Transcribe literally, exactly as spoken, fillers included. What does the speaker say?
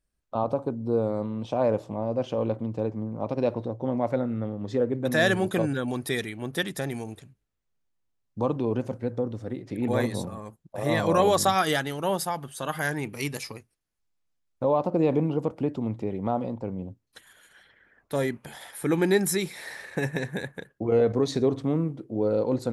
اعتقد آه، مش عارف، ما اقدرش اقول لك مين تالت مين. اعتقد هي كنت هتكون مجموعه فعلا مثيره جدا. بتهيألي ممكن مونتيري مونتيري تاني ممكن. برضه ريفر بليت برضه فريق تقيل كويس. برضه. اه هي اه اوراوا اه. صعب، يعني اوراوا صعب بصراحة، يعني بعيدة شوية. هو اعتقد هي بين ريفر بليت ومونتيري مع انتر ميلان. طيب فلومينينزي. وبروسيا دورتموند واولسن